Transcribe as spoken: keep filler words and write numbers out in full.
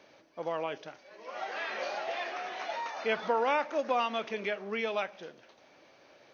of our lifetime. If Barack Obama can get reelected,